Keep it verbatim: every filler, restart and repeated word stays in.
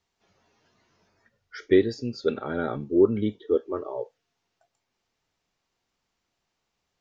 Spätestens wenn einer am Boden liegt, hört man auf.